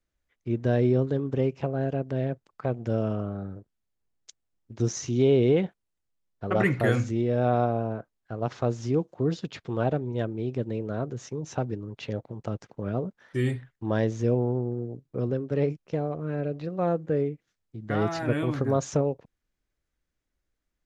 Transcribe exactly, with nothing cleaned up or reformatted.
E daí eu lembrei que ela era da época da, do C E E. Tá Ela brincando. fazia, ela fazia o curso, tipo, não era minha amiga nem nada assim, sabe? Não tinha contato com ela, Sim. mas eu, eu lembrei que ela era de lá daí. E daí eu tive a Caramba, cara. confirmação